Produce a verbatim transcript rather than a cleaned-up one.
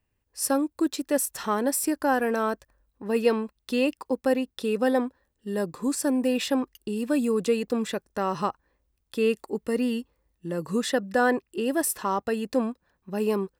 सङ्कुचितस्थानस्य कारणात् वयं केक् उपरि केवलं लघुसन्देशम् एव योजयितुं शक्ताः, केक् उपरि लघुशब्दान् एव स्थापयितुं वयं